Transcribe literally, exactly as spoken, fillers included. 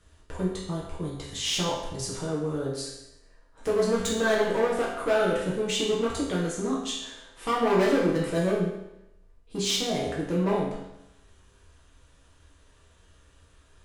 point by point, the sharpness of her words. There was not a man in all of that crowd for whom she would not have done as much, far more readily than for him. He shared with the mob.